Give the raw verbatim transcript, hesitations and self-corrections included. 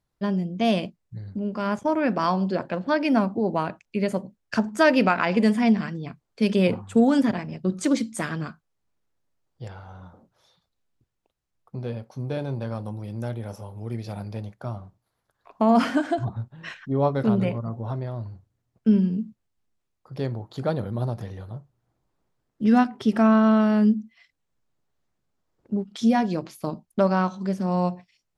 몰랐는데 음. 뭔가 서로의 마음도 약간 확인하고 막 이래서 갑자기 막 알게 된 사이는 아니야. 되게 아, 좋은 사람이야. 놓치고 싶지 않아. 야. 근데 군대는 내가 너무 옛날이라서 몰입이 잘 안 되니까 어, 유학을 가는 근데 거라고 하면 음, 그게 뭐 기간이 얼마나 되려나? 유학 기간 뭐 기약이 없어. 너가 거기서